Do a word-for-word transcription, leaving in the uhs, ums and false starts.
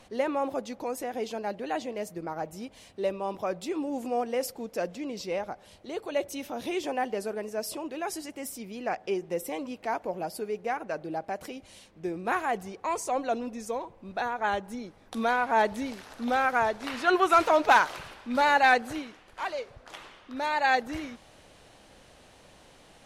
Les membres du Conseil régional de la jeunesse de Maradi, les membres du mouvement Les Scouts du Niger, les collectifs régionaux des organisations de la société civile et des syndicats pour la sauvegarde de la patrie de Maradi. Ensemble, nous disons Maradi, Maradi, Maradi. Je ne vous entends pas. Maradi. Allez, Maradi.